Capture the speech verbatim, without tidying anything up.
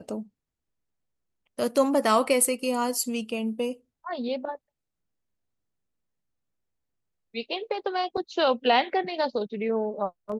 तो तो तुम बताओ कैसे कि आज वीकेंड पे। हाँ, ये बात। वीकेंड पे तो मैं कुछ प्लान करने का सोच रही हूँ।